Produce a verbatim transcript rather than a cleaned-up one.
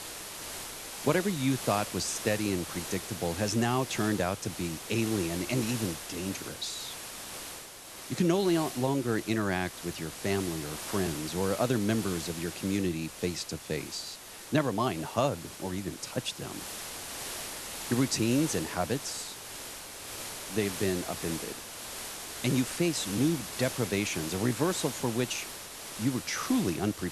Whatever you thought was steady and predictable has now turned out to be alien and even dangerous. You can no longer interact with your family or friends or other members of your community face to face. Never mind hug or even touch them. Your routines and habits, they've been upended. And you face new deprivations, a reversal for which you were truly unprepared.